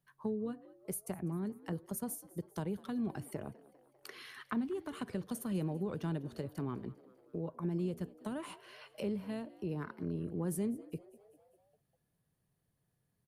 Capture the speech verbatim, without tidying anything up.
هو استعمال القصص بالطريقة المؤثرة. عملية طرحك للقصة هي موضوع وجانب مختلف تماماً، وعملية الطرح إلها يعني وزن